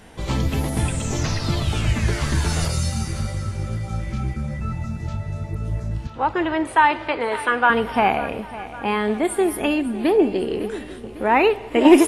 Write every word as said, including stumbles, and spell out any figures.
Welcome to Inside Fitness. I'm Bonnie Kay, and this is a bindi, right? That you just